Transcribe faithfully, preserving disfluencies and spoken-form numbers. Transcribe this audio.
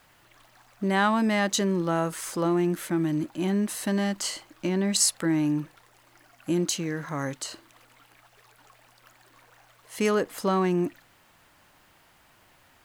Now imagine love flowing from an infinite inner spring into your heart. Feel it flowing